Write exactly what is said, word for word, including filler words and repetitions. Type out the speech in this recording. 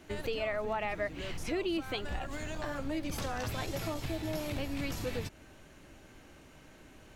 theater or whatever, who do you think of? Uh, movie stars like Nicole Kidman, maybe Reese Witherspoon.